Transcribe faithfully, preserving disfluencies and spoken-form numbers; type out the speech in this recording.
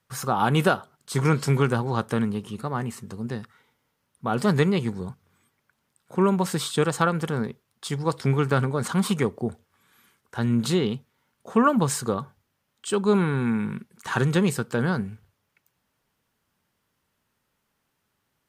보스가 아니다. 지구는 둥글다 하고 갔다는 얘기가 많이 있습니다. 근데 말도 안 되는 얘기고요. 콜럼버스 시절에 사람들은 지구가 둥글다는 건 상식이었고 단지 콜럼버스가 조금 다른 점이 있었다면